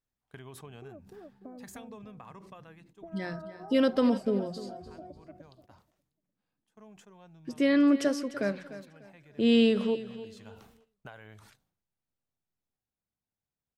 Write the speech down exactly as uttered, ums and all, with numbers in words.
그리고 소녀는 책상도 없는 마룻바닥에 Ya, yo no tomo jugos. 한국어를 배웠다. 초롱초롱한 눈. Tienen mucho azúcar. Y ju- 나를